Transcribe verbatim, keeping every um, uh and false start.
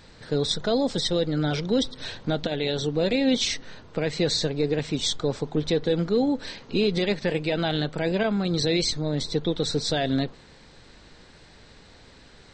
Михаил Соколов, и сегодня наш гость Наталья Зубаревич, профессор географического факультета эм гэ у и директор региональной программы Независимого института социальной